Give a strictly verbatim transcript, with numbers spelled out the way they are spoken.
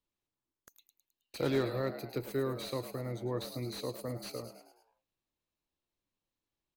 Tell your heart that the fear of suffering is worse than the suffering itself.